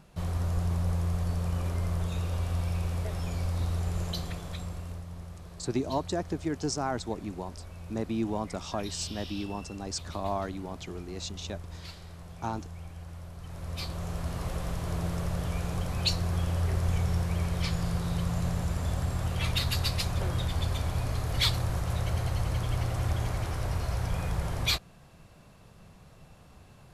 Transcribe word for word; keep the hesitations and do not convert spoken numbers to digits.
So the object of your desire is what you want. Maybe you want a house, maybe you want a nice car, you want a relationship. And